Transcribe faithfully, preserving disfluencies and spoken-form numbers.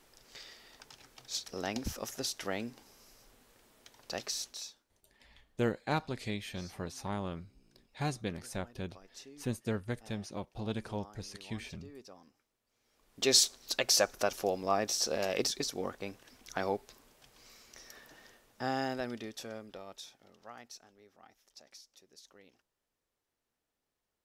Length of the string. Text. Their application for asylum has been accepted since they're victims of political persecution. Just accept that formula. It's, uh, it's, it's working, I hope. And then we do term dot write, and we write the text to the screen.